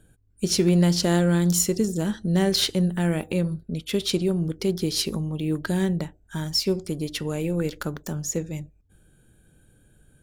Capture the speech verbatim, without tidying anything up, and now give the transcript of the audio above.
Ekibiina ky'abarwanyisiriza Nalsh N R M nikyo kiri omu butegyeki omuri Uganda ahansi y'obutegyeki bwa Yoweri Kaguta Museveni.